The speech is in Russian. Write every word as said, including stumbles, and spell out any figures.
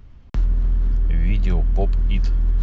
видео поп ит